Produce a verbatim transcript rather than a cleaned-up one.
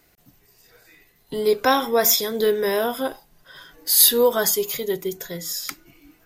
Les paroissiens demeurent sourds à ces cris de détresse.